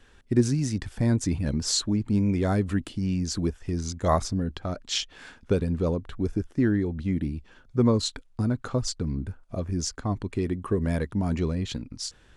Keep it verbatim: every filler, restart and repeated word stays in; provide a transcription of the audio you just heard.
It is easy to fancy him sweeping the ivory keys with his gossamer touch that enveloped with ethereal beauty the most unaccustomed of his complicated chromatic modulations.